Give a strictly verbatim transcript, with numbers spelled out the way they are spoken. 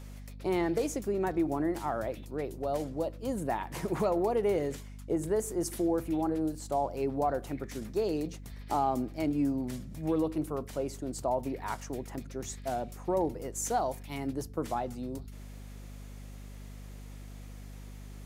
And basically you might be wondering, all right, great, well, what is that? Well, what it is, is this is for if you want to install a water temperature gauge um, and you were looking for a place to install the actual temperature uh, probe itself, and this provides you